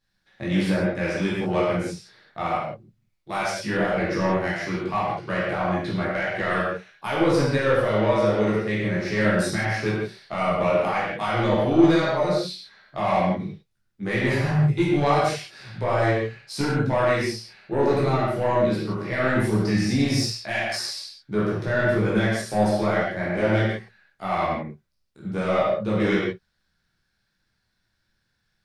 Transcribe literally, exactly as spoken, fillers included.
and use that as lethal weapons. Uh, last year, I had a drone actually pop right down into my backyard. I wasn't there. If I was, I would have taken a chair and smashed it. Uh, but I, I don't know who that was. Um, maybe I'm being watched by certain parties. World Economic Forum is preparing for disease X. They're preparing for the next false flag pandemic. Um, the W